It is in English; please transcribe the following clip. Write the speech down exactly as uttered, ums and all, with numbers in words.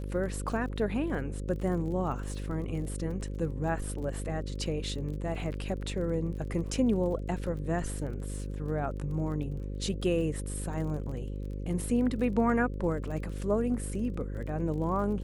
first clapped her hands, but then lost for an instant the restless agitation that had kept her in a continual effervescence throughout the morning. She gazed silently, and seemed to be borne upward like a floating seabird on the long